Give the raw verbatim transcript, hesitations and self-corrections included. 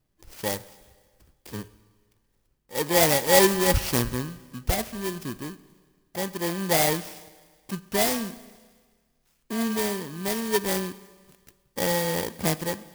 Five. Agora, é o F sete, está fazendo tudo contra um gajo que tem uma maneira bem uh,